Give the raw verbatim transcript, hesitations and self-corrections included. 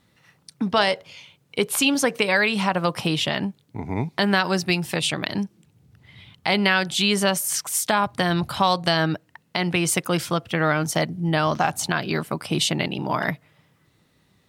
But it seems like they already had a vocation, mm-hmm. and that was being fishermen. And now Jesus stopped them, called them, and basically flipped it around and said, no, that's not your vocation anymore.